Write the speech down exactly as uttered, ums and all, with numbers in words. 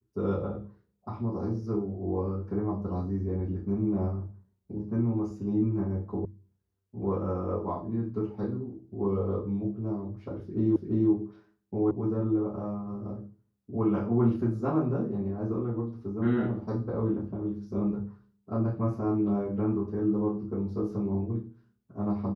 آه، أحمد عز وكريم عبد العزيز، يعني الاتنين آه، الاتنين ممثلين آه، كبار، و- آه، وعاملين الدور حلو ومقنع ومش عارف ايه وايه و- وده اللي بقى وال- واللي في الزمن ده، يعني عايز اقول لك برضه في الزمن ده انا امم. بحب قوي الافلام اللي في الزمن ده. عندك مثلا جراند اوتيل، ده برضه كان مسلسل معمول، انا